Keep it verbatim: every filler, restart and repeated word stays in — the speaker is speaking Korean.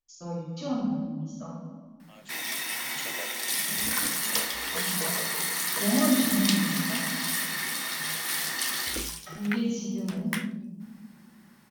너 유치원 있어? 아, 저 유치원 어디? 영어 유치원 있어? 우리 지금